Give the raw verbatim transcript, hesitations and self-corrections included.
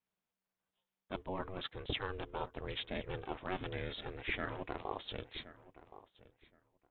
The board was concerned about the restatement of revenues in the shareholder lawsuits.